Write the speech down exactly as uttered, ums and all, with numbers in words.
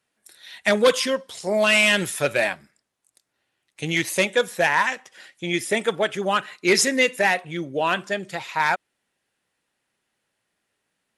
And what's your plan for them? Can you think of that? Can you think of what you want? Isn't it that you want them to have